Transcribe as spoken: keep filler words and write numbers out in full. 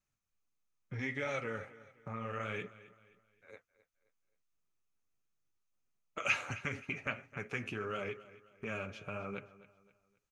He got her. All right. Yeah, I think you're right. Yeah. Uh,